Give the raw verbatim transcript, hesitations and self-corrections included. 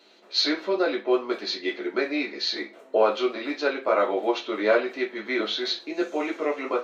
Σύμφωνα λοιπόν με τη συγκεκριμένη είδηση, ο Αντζουνιλίτζαλη, παραγωγός του reality επιβίωσης, είναι πολύ προβληματικός.